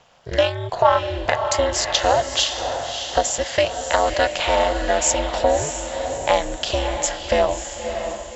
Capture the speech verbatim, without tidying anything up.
Ling Kwang Baptist Church, Pacific Elder Care Nursing Home, and Kingsville.